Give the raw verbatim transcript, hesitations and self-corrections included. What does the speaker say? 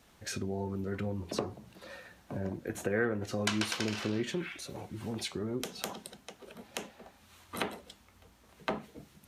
next to the wall when they're done. So um, it's there and it's all useful information. So we've one screw out. So